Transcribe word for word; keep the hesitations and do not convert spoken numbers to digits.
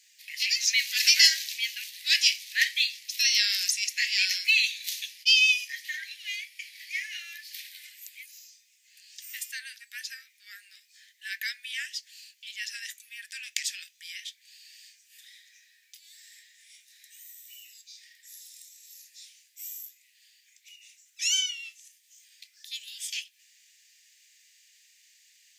Martina, oye, Marti, está ya, sí, está ya. ¿Qué? Hasta luego, ¿eh? Adiós. Esto es lo que pasa cuando la cambias y ya se ha descubierto lo que son los pies.